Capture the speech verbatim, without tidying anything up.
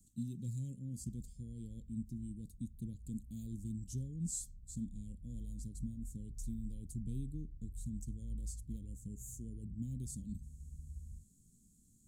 I det här avsnittet har jag intervjuat ytterbacken Alvin Jones som är A-landslagsman för Trinidad och Tobago och som till vardags spelar för Forward Madison.